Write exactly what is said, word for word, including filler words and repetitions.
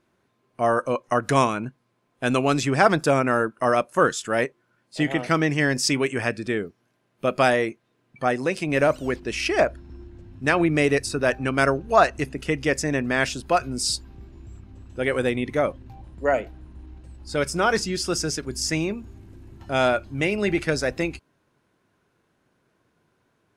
are uh, are gone, and the ones you haven't done are are up first, right? So you uh-huh. could come in here and see what you had to do. But by by linking it up with the ship, now we made it so that no matter what, if the kid gets in and mashes buttons, they'll get where they need to go. Right. So it's not as useless as it would seem, uh, mainly because I think